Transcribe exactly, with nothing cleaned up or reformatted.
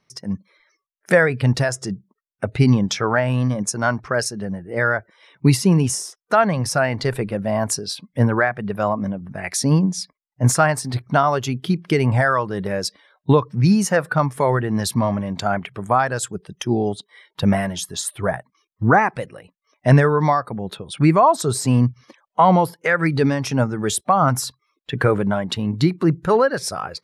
and very contested opinion terrain. It's an unprecedented era. We've seen these stunning scientific advances in the rapid development of vaccines, and science and technology keep getting heralded as, look, these have come forward in this moment in time to provide us with the tools to manage this threat rapidly, and they're remarkable tools. We've also seen almost every dimension of the response to COVID nineteen deeply politicized.